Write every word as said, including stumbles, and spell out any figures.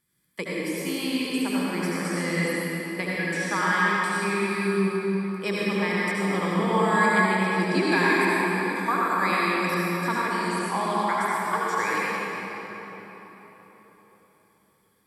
that you see, some of the resources that you're trying to implement a little more, and maybe with you guys, partnering with companies all across the country